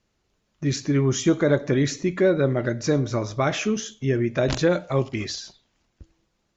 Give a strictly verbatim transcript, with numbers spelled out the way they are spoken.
Distribució característica de magatzems als baixos i habitatge al pis.